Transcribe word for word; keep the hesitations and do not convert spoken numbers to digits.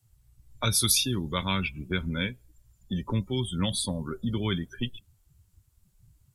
Associé au barrage du Verney, il compose l'ensemble hydroélectrique